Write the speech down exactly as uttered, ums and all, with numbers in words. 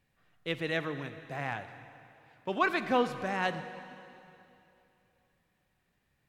if it ever went bad. But what if it goes bad